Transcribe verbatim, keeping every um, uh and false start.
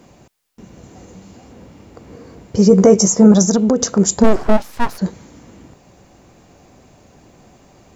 Передайте своим разработчикам, что мы хуесосы.